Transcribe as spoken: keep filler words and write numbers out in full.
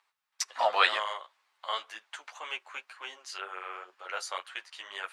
Embrayer. Un, un des tout premiers quick wins, euh, bah là c'est un tweet qui m'y a